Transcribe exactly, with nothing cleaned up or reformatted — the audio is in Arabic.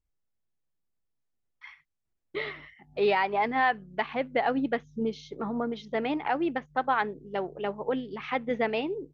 يعني انا بحب قوي، بس مش هم مش زمان قوي، بس طبعا لو لو هقول لحد زمان